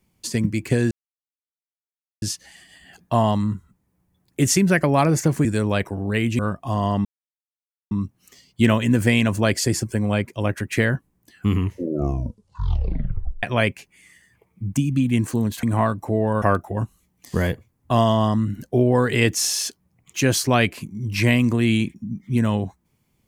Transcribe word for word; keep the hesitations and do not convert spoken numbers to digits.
interesting because um, it seems like a lot of the stuff we they're like raging, um, you know, in the vein of like, say something like Electric Chair, mm-hmm. like D-beat influenced hardcore, hardcore, right? Um, or it's just like jangly, you know,